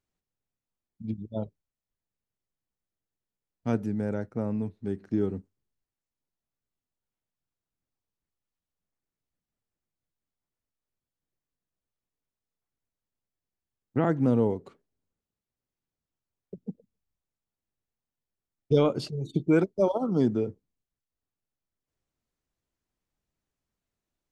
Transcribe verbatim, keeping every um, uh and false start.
Güzel. Hadi meraklandım. Bekliyorum. Ragnarok. Ya, şey, şıkları da var mıydı?